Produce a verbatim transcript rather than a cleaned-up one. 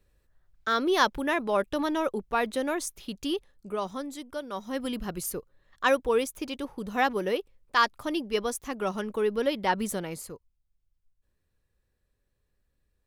আমি আপোনাৰ বৰ্তমানৰ উপাৰ্জনৰ স্থিতি গ্ৰহণযোগ্য নহয় বুলি ভাবিছোঁ আৰু পৰিস্থিতিটো শুধৰাবলৈ তাৎক্ষণিক ব্যৱস্থা গ্ৰহণ কৰিবলৈ দাবী জনাইছোঁ।